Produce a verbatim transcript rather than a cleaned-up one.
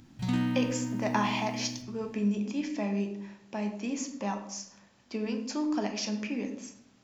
Eggs that are hatched will be neatly ferried by these belts during two collection periods.